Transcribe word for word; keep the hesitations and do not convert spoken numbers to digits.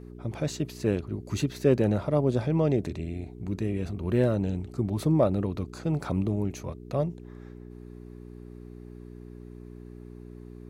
한 팔십 세 그리고 구십 세 되는 할아버지 할머니들이 무대 위에서 노래하는 그 모습만으로도 큰 감동을 주었던